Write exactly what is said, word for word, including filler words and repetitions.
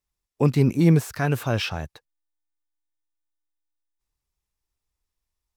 und in ihm ist keine Falschheit.